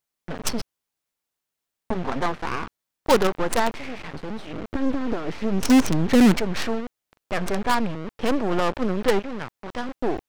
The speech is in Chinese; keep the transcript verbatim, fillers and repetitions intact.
气动广告法，获得国家知识产权局颁发的实用新型专利证书。两件发明填补了不能对用脑负担户